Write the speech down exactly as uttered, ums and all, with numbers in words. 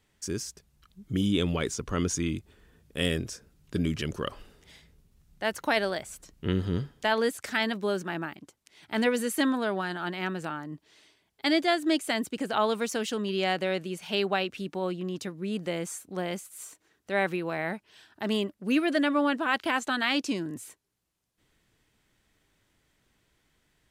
Racist, me and white supremacy, and the new Jim Crow. That's quite a list. Mm-hmm. That list kind of blows my mind. And there was a similar one on Amazon. And it does make sense because all over social media, there are these, hey, white people, you need to read this lists. They're everywhere. I mean, we were the number one podcast on iTunes.